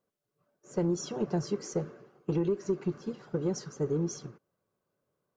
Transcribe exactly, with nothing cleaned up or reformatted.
Sa mission est un succès et le l'exécutif revient sur sa démission.